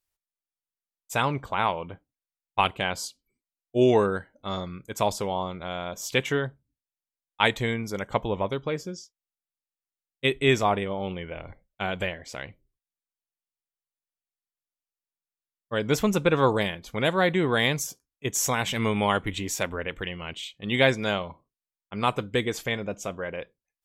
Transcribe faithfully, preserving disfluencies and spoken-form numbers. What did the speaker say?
SoundCloud podcasts, or um, it's also on uh, Stitcher, iTunes, and a couple of other places. It is audio only though. Uh, there, sorry. All right, this one's a bit of a rant. Whenever I do rants, it's slash MMORPG subreddit pretty much. And you guys know, I'm not the biggest fan of that subreddit.